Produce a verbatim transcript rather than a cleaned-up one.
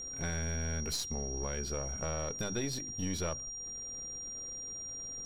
and a small laser. Uh, now these use up